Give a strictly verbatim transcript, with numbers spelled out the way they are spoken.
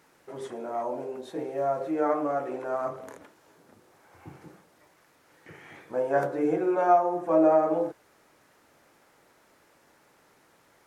أنفسنا ومن سيئات أعمالنا من يهده الله فلا مضل